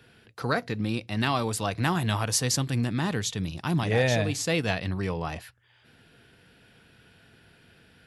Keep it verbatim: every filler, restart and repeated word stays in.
corrected me, and now I was like, now I know how to say something that matters to me. I might yeah. actually say that in real life.